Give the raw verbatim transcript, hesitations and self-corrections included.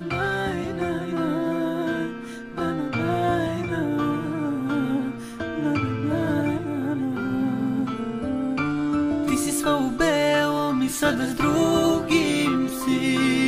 Ti si sva u belom i sada s drugim si.